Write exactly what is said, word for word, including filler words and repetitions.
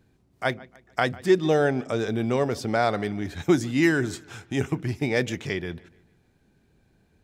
I I did learn a, an enormous amount. I mean, we, it was years, you know, being educated.